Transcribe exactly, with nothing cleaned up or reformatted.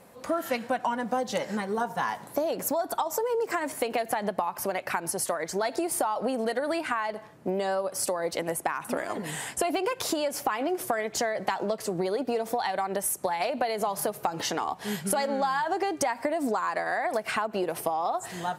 Perfect, but on a budget, and I love that. Thanks. Well, it's also made me kind of think outside the box when it comes to storage. Like you saw, we literally had no storage in this bathroom. Mm. So I think a key is finding furniture that looks really beautiful out on display, but is also functional. Mm-hmm. So I love a good decorative ladder, like how beautiful. Love